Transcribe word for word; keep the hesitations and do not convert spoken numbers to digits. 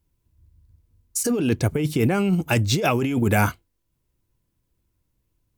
Zubin littattafai kenan ajiye a wuri guda.